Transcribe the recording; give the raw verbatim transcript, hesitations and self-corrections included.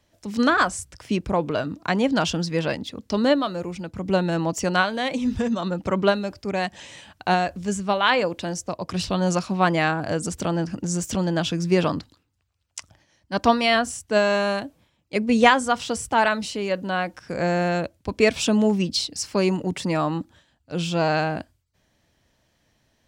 to w nas tkwi problem, a nie w naszym zwierzęciu. To my mamy różne problemy emocjonalne i my mamy problemy, które wyzwalają często określone zachowania ze strony, ze strony naszych zwierząt. Natomiast jakby ja zawsze staram się jednak po pierwsze mówić swoim uczniom, że